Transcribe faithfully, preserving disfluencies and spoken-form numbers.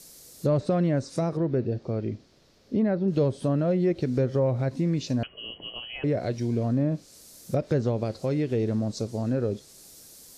داستانی از فقر و بدهکاری. این از اون داستاناییه که به راحتی میشه عجولانه و قضاوت‌های غیر منصفانه را